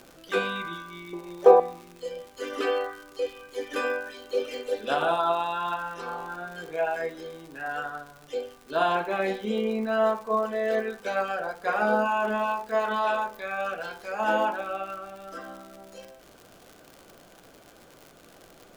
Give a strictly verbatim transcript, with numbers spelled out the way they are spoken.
La gallina con el cara, cara, cara, cara, cara.